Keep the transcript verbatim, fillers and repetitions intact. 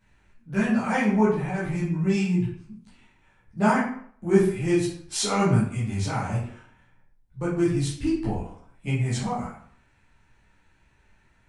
then I would have him read, not with his sermon in his eye, but with his people in his heart.